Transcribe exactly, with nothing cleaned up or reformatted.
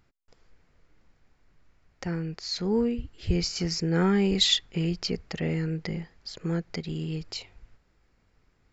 танцуй если знаешь эти тренды смотреть